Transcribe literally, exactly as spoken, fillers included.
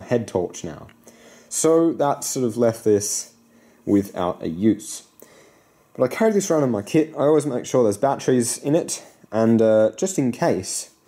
head torch now. So that sort of left this without a use. But I carry this around in my kit. I always make sure there's batteries in it, and uh, just in case,